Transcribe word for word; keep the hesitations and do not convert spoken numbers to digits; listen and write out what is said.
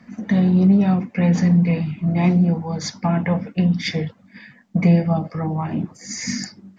The area of present-day Danube was part of ancient Deva province.